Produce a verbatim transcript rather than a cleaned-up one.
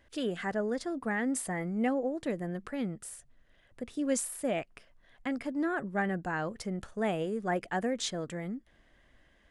She had a little grandson no older than the prince, but he was sick and could not run about and play like other children.